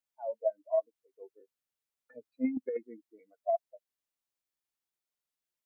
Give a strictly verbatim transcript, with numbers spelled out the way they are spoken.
Taliban's August takeover has changed Beijing's game across the